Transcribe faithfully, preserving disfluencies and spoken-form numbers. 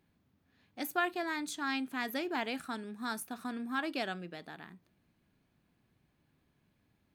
اسپارکل اند شاین فضایی برای خانم هاست تا خانم ها رو گرامی بدارن.